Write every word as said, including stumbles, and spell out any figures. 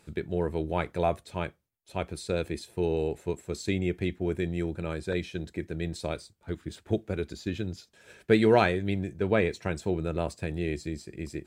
a bit more of a white glove type type of service for, for, for senior people within the organization to give them insights, hopefully support better decisions. But you're right. I mean, the way it's transformed in the last ten years is, is it,